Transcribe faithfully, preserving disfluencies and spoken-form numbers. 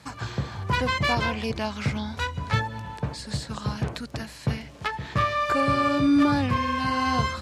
de parler d'argent. Ce sera tout à fait comme à l'heure